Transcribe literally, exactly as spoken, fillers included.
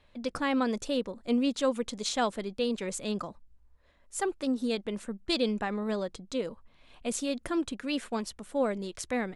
to climb on the table and reach over to the shelf at a dangerous angle, something he had been forbidden by Marilla to do, as he had come to grief once before in the experiment.